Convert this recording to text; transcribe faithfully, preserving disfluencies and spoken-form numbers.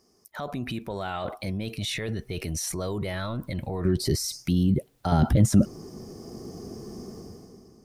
helping people out and making sure that they can slow down in order to speed up. And some